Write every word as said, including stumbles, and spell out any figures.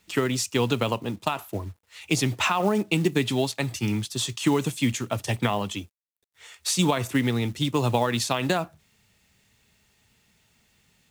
security skill development platform, is empowering individuals and teams to secure the future of technology. See why three million people have already signed up